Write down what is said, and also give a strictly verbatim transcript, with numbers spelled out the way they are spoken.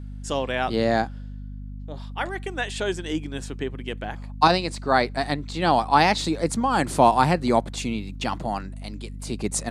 sold out. Yeah. I reckon that shows an eagerness for people to get back. I think it's great. And do you know what? I actually, it's my own fault. I had the opportunity to jump on and get tickets. And